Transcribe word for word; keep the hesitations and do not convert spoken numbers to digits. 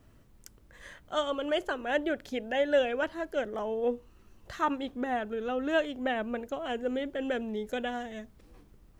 เออมันไม่สามารถหยุดคิดได้เลยว่าถ้าเกิดเราทำอีกแบบหรือเราเลือกอีกแบบมันก็อาจจะไม่เป็นแบบนี้ก็ได้